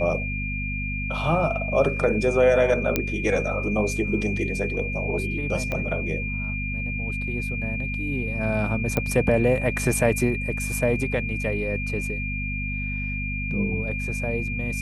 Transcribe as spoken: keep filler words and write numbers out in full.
और हाँ, और क्रंचेस वगैरह करना भी ठीक ही रहता है, मतलब मैं उसकी भी तीन तीन सेट करता हूँ, वो भी मोस्टली दस मैंने पंद्रह के। हाँ, मैंने मोस्टली ये सुना है ना कि अ, हमें सबसे पहले एक्सरसाइज एक्सरसाइज ही करनी चाहिए अच्छे से। तो एक्सरसाइज में